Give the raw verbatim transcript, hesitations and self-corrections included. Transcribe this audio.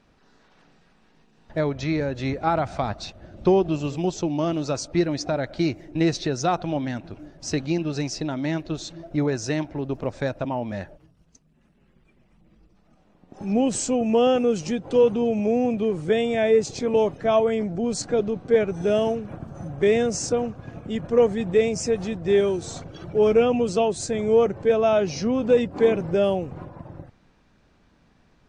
É o dia de Arafat. Todos os muçulmanos aspiram estar aqui, neste exato momento, seguindo os ensinamentos e o exemplo do profeta Maomé. Muçulmanos de todo o mundo vêm a este local em busca do perdão, bênção e providência de Deus. Oramos ao Senhor pela ajuda e perdão.